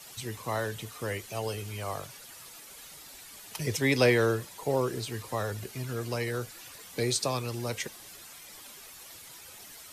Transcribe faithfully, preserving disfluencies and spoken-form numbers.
is required to create L A M E R. A three-layer core is required. The inner layer, based on electric